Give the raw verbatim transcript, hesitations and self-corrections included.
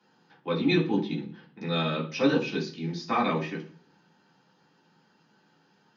Władimir Putin e, przede wszystkim starał się